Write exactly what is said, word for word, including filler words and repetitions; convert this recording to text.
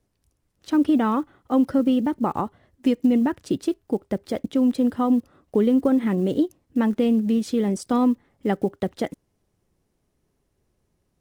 Trong khi đó, ông Kirby bác bỏ việc miền Bắc chỉ trích cuộc tập trận chung trên không của Liên quân Hàn Mỹ mang tên Vigilant Storm là cuộc tập trận